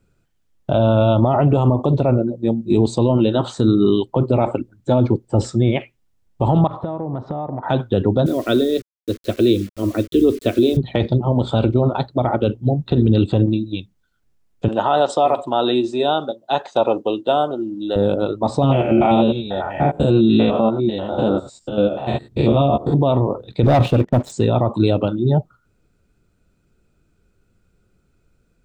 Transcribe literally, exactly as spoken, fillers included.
آه، ما عندهم القدرة أنهم يوصلون لنفس القدرة في الإنتاج والتصنيع. فهم اختاروا مسار محدد وبنوا عليه التعليم، هم عدلوا التعليم بحيث أنهم يخرجون أكبر عدد ممكن من الفنيين. في النهاية صارت ماليزيا من أكثر البلدان ال- المصانع العالمية، يعني حتى اليابانية. آه، كبار كبار شركات السيارات اليابانية